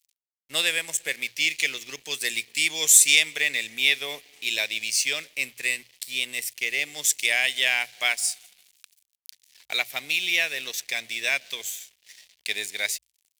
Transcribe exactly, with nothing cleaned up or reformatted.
No debemos permitir que los grupos delictivos siembren el miedo y la división entre quienes queremos que haya paz. A la familia de los candidatos que desgraciadamente